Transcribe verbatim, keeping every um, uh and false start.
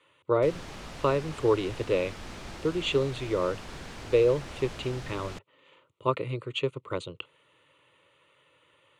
Ride, five and forty if a day, thirty shillings a yard, bail, fifteen pound, pocket handkerchief a present.